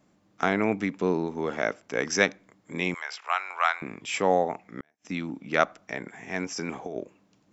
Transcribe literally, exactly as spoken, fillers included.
I know people who have the exact name as Run Run Shaw, Matthew Yap, and Hanson Ho.